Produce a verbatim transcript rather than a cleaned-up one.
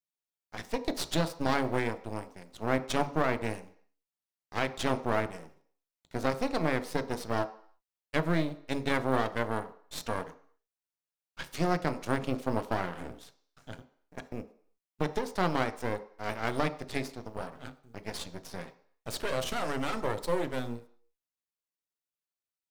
I think it's just my way of doing things. When I jump right in, I jump right in. Because I think I may have said this about every endeavor I've ever started. I feel like I'm drinking from a fire hose. But this time I'd say, I, I like the taste of the water, I guess you could say. That's great. I was trying to remember. It's already been